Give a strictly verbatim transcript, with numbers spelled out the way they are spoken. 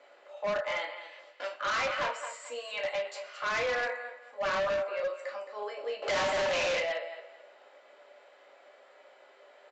important. I have seen entire flower fields completely decimated